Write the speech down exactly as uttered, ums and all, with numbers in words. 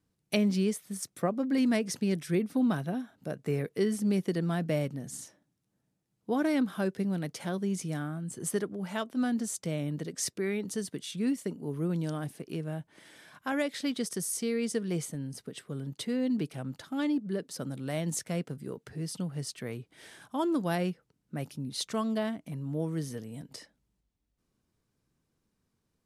And yes, this probably makes me a dreadful mother, but there is method in my badness. What I am hoping when I tell these yarns is that it will help them understand that experiences which you think will ruin your life forever are actually just a series of lessons which will in turn become tiny blips on the landscape of your personal history, on the way making you stronger and more resilient.